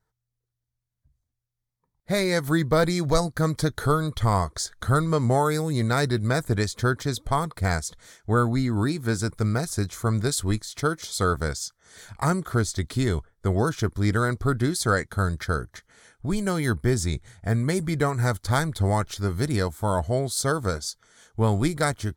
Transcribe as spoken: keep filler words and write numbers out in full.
Hey everybody, welcome to Kern Talks, Kern Memorial United Methodist Church's podcast, where we revisit the message from this week's church service. I'm Krista Q, the worship leader and producer at Kern Church. We know you're busy and maybe don't have time to watch the video for a whole service. Well, we got you